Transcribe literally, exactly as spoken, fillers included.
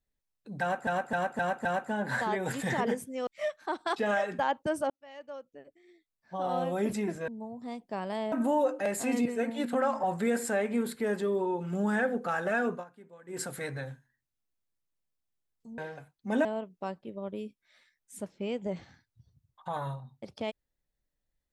दांत दांत दांत दांत दांत कहाँ काले दांत भी होते हैं? चालीस नहीं होते। चार। दांत तो सफेद होते हैं। हाँ और वही चीज है। मुंह है काला है। वो ऐसी चीज है कि थोड़ा अरे ऑब्वियस सा है कि उसके जो मुंह है वो काला है और बाकी बॉडी सफेद है। अ, मतलब। और बाकी बॉडी सफेद है। हाँ। फिर क्या